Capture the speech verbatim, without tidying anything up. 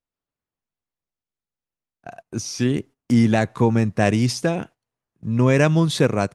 Sí, y la comentarista no era Montserrat